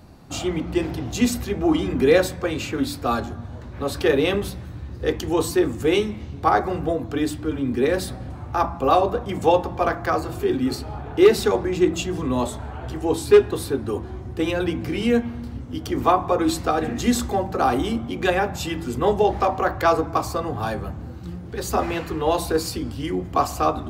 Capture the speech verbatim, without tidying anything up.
time tendo que distribuir ingresso para encher o estádio. Nós queremos é que você venha, pague um bom preço pelo ingresso, aplauda e volta para casa feliz. Esse é o objetivo nosso, que você, torcedor, tenha alegria e que vá para o estádio descontrair e ganhar títulos, não voltar para casa passando raiva. O pensamento nosso é seguir o passado do